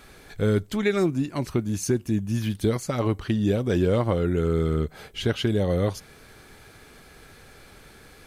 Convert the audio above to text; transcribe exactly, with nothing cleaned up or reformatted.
Euh, tous les lundis entre dix-sept et dix-huit heures, ça a repris hier d'ailleurs, euh, le Cherchez l'erreur.